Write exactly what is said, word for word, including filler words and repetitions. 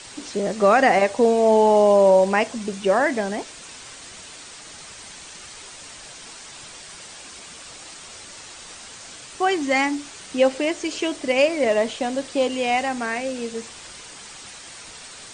Agora é com o Michael B. Jordan, né? Pois é. E eu fui assistir o trailer achando que ele era mais